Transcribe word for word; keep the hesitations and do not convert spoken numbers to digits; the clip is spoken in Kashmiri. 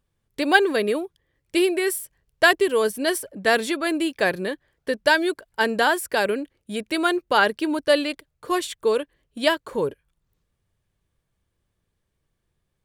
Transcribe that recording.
تِمن ؤنِو تِہنٛدِس تتہِ روزنس درجہٕ بندی کرنہٕ تہٕ تمیُک انداز کرُن یہِ تِمن پارکہِ متعلق خۄش کوٚر یا کھوٚر۔